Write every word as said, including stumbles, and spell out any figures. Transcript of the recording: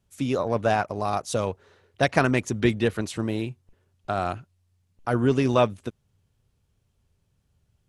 feel of that a lot. So that kind of makes a big difference for me. Uh, I really love the